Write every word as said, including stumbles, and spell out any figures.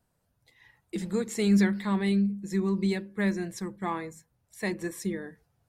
"If good things are coming, they will be a pleasant surprise," said the seer.